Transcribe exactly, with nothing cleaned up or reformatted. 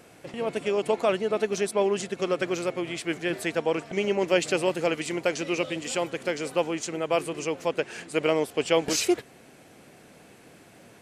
Nie ma takiego tłoku, ale nie dlatego, że jest mało ludzi, tylko dlatego, że zapełniliśmy więcej taboru. Minimum dwadzieścia złotych, ale widzimy także dużo pięćdziesiątek, także znowu liczymy na bardzo dużą kwotę zebraną z pociągu. Świetnie.